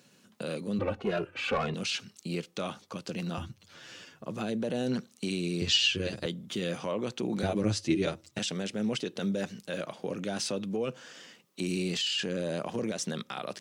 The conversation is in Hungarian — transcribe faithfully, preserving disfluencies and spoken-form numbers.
gondolatjel, sajnos, írta Katarina a Viberen, és egy hallgató, Gábor azt írja es em es-ben, most jöttem be a horgászatból, és a horgász nem állat